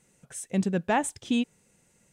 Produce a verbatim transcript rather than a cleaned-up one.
into the best key